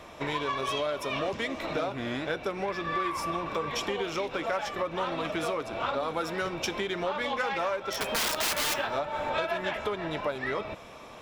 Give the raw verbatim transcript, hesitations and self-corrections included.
В мире называется моббинг, да, mm-hmm. это может быть, ну, там, четыре желтые карточки в одном эпизоде, да, возьмем четыре моббинга, да, это шестнадцать, да, это никто не поймет.